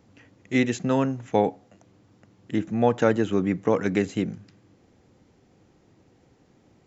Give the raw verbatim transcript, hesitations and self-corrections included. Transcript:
it is known for if more charges will be brought against him